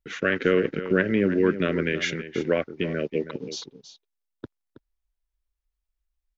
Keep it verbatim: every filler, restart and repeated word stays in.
DeFranco a Grammy Award nomination for Rock Female Vocalist.